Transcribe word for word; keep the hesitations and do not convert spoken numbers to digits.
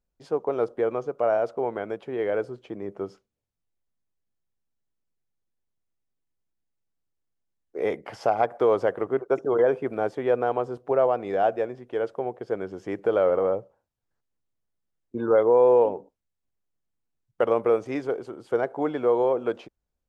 piso con las piernas separadas como me han hecho llegar esos chinitos. Exacto, o sea, creo que ahorita si voy al gimnasio ya nada más es pura vanidad, ya ni siquiera es como que se necesite, la verdad. Y luego, perdón, perdón, sí, su- su- suena cool y luego lo chido